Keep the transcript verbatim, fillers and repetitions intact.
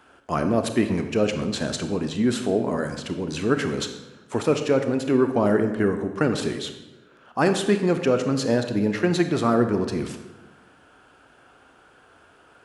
I am not speaking of judgments as to what is useful or as to what is virtuous, for such judgments do require empirical premises. I am speaking of judgments as to the intrinsic desirability of